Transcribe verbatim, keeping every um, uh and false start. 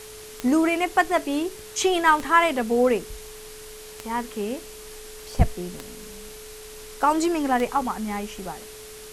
လူတွေနဲ့ပတ်သက်ပြီးချီနှောင်ထားတဲ့တဘိုးတွေဘုရားသခင်ဖြတ်ပေးမယ်ကောင်းကြီးမင်္ဂလာတွေအောက်မှာအများကြီးရှိပါတယ်